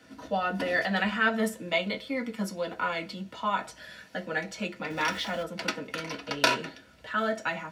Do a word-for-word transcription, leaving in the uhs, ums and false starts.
quad there. And then I have this magnet here because when I depot, like when I take my MAC shadows and put them in a palette, I have